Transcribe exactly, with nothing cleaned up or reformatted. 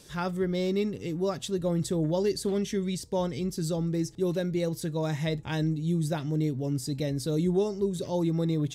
have remaining, it will actually go into a wallet. So once you respawn into zombies, you'll then be able to go ahead and use that money once again. So you won't lose all your money, which